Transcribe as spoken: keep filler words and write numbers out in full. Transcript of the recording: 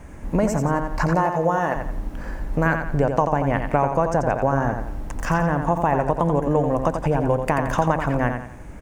ไม่สามารถทำได้เพราะว่านะเดี๋ยวต่อไปเนี่ยเราก็จะแบบว่าค่าน้ำค่าไฟเราก็ต้องลดลงเราก็จะพยายามลดการเข้ามาทำงาน